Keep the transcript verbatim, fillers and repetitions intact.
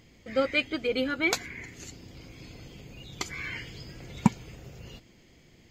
ধুতে একটু দেরি হবে।